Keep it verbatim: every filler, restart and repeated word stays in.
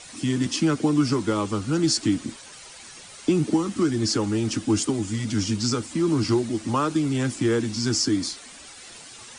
que ele tinha quando jogava RuneScape. Enquanto ele inicialmente postou vídeos de desafio no jogo Madden N F L dezesseis.